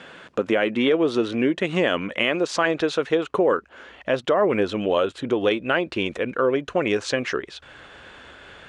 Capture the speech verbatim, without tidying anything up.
But the idea was as new to him and the scientists of his court as Darwinism was to the late nineteenth and early twentieth centuries.